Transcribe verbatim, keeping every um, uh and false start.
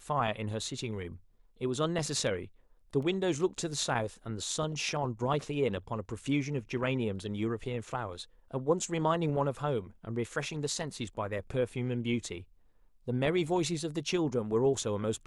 fire in her sitting room. It was unnecessary. The windows looked to the south, and the sun shone brightly in upon a profusion of geraniums and European flowers, at once reminding one of home and refreshing the senses by their perfume and beauty. The merry voices of the children were also a most